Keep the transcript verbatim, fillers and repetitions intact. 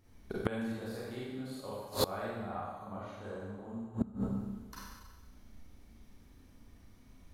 Wenn Sie das Ergebnis auf zwei Nachkommastellen runden,